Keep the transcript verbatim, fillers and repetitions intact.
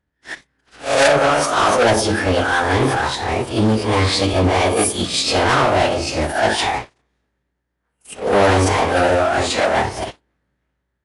What's possible is you create online flashcards, and you can actually embed this each channel right into your flowchart or inside the Archer website.